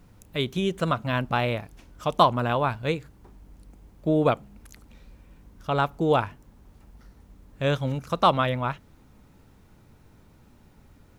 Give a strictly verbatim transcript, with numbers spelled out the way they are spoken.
ไอ้ที่สมัครงานไปอ่ะเขาตอบมาแล้วว่าเฮ้ยกูแบบเขารับกูอ่ะเออของเขาตอบมายังวะ